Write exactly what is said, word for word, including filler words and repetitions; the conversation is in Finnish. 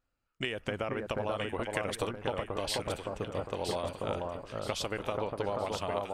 Niin, ettei tarvitse tavallaan niin kerrasta lopettaa sitä tavallaan kassavirtaa tuottavaa vanhaa